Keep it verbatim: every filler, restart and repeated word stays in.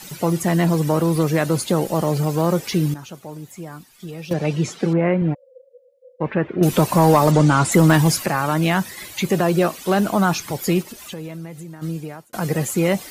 policajného zboru so žiadosťou o rozhovor, či naša polícia tiež registruje počet útokov alebo násilného správania, či teda ide len o náš pocit, že je medzi nami viac agresie,